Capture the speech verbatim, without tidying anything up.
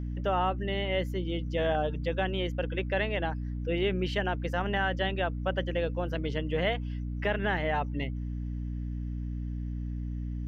तो आपने ऐसे ये जगह नहीं है, इस पर क्लिक करेंगे ना तो ये मिशन आपके सामने आ जाएंगे, आपको पता चलेगा कौन सा मिशन जो है करना है आपने।